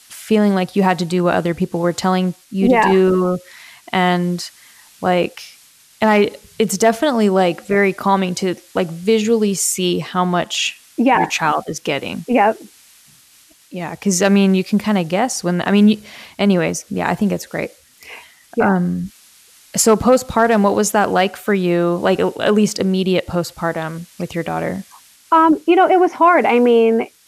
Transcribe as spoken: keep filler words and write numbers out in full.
feeling like you had to do what other people were telling you yeah. to do. And like, and I, it's definitely like very calming to like visually see how much yeah. your child is getting. Yep. Yeah. Cause I mean, you can kind of guess when, I mean, you, anyways, yeah, I think it's great. Yeah. Um, so postpartum, what was that like for you? Like at least immediate postpartum with your daughter? Um, you know, it was hard. I mean,